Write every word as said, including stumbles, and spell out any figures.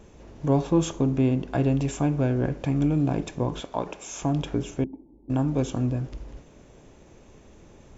Brothels could be identified by a rectangular light box out front with written numbers on them.